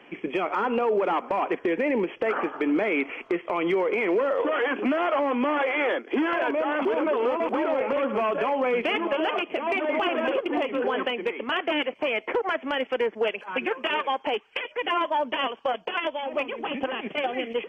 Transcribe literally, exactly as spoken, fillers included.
piece of junk. I know what I bought. If there's any mistake that's been made, it's on your end. Where, Sir, it's not on my end. Here at Diamond, we don't, we don't, first of all, don't raise... Victor, let me, Victor, wait a minute. Let me tell you one thing, Victor. My dad is paying too much money for this wedding. So your dog gonna pay fifty dollars for a dollars for a doggone ring. You wait till I tell him this